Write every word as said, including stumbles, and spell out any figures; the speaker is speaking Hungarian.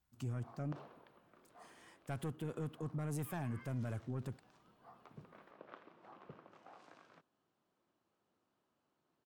kihagytam. Tehát ott, ott, ott már azért felnőtt emberek voltak.